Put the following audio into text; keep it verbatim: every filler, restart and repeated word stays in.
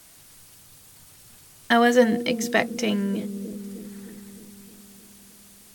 I wasn't expecting